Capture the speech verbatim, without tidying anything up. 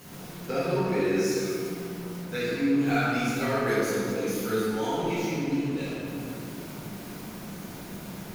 The hope is that you have these guardrails in place for as long as you need them.